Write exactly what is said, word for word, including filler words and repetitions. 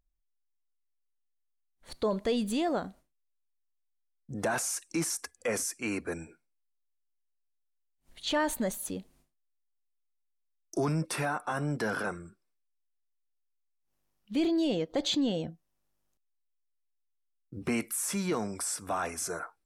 В том-то и дело. Das ist es eben. В частности. Unter anderem. Вернее, точнее. Beziehungsweise.